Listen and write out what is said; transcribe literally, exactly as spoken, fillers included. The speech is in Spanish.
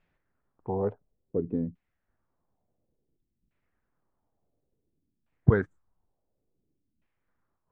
Por, porque, pues,